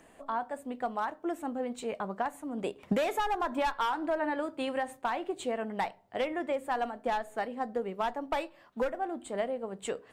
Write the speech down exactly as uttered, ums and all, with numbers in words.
ఆకస్మిక మార్పులు సంభవించే అవకాశం ఉంది. దేశాల మధ్య ఆందోళనలు తీవ్ర స్థాయికి చేరనున్నాయి. రెండు దేశాల మధ్య సరిహద్దు వివాదంపై గొడవలు చెలరేగవచ్చు.